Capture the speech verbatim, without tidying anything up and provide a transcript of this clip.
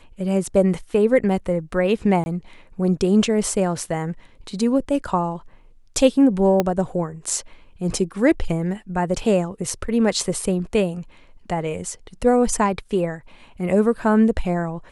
It has been the favorite method of brave men, when danger assails them, to do what they call taking the bull by the horns, and to grip him by the tail is pretty much the same thing, that is, to throw aside fear and overcome the peril